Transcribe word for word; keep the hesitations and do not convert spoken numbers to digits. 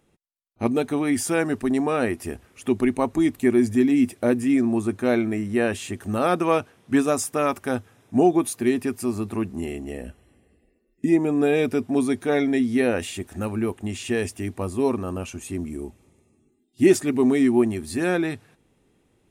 Однако вы и сами понимаете, что при попытке разделить один музыкальный ящик на два без остатка могут встретиться затруднения. Именно этот музыкальный ящик навлек несчастье и позор на нашу семью. Если бы мы его не взяли,